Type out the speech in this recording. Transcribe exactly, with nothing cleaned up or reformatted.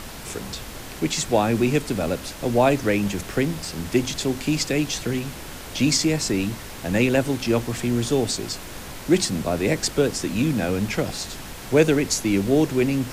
different, which is why we have developed a wide range of print and digital Key Stage three, G C S E and A-level geography resources, written by the experts that you know and trust. Whether it's the award-winning